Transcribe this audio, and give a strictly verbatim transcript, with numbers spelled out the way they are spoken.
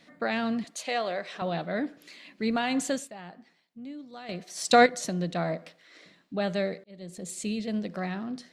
Brown Taylor, however, reminds us that new life starts in the dark, whether it is a seed in the ground,